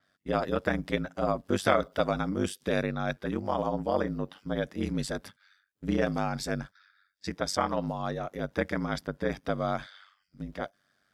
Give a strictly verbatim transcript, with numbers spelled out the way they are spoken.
ja jotenkin pysäyttävänä mysteerinä, että Jumala on valinnut meidät ihmiset viemään sen, sitä sanomaa ja, ja tekemään sitä tehtävää, minkä